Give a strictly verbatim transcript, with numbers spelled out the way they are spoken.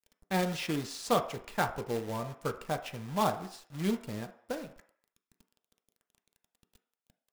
And she's such a capital one for catching mice, you can't think.